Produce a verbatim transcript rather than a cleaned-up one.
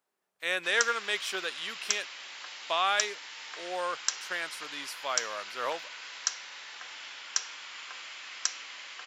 And they're going to make sure that you can't buy or transfer these firearms. They're hoping.